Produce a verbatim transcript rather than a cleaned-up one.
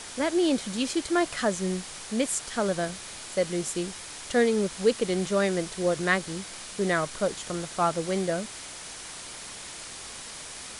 "Let me introduce you to my cousin, Miss Tulliver," said Lucy, turning with wicked enjoyment toward Maggie, who now approached from the farther window.